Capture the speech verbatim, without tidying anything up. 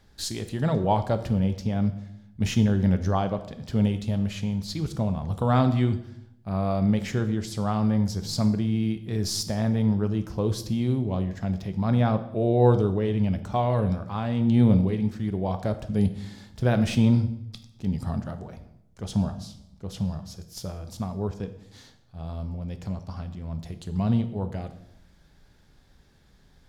See, if you're going to walk up to an A T M machine or you're going to drive up to, to an A T M machine, see what's going on. Look around you. Uh, make sure of your surroundings. If somebody is standing really close to you while you're trying to take money out, or they're waiting in a car and they're eyeing you and waiting for you to walk up to the to that machine, get in your car and drive away. Go somewhere else. Go somewhere else. It's uh, it's not worth it um, when they come up behind you and want to take your money or God.